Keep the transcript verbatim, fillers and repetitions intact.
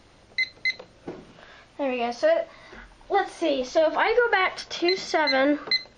There we go. So let's see. So if I go back to two seven.